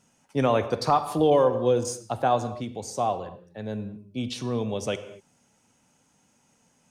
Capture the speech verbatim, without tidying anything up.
you know, like the top floor was a thousand people solid, and then each room was like